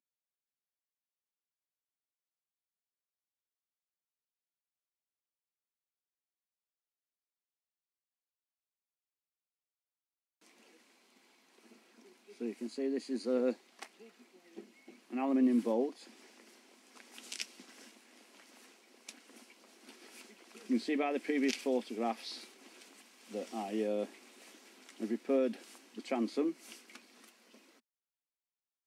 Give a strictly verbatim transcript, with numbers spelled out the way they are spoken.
So you can see this is a, an aluminium bolt. You can see by the previous photographs that I uh, have repaired the transom.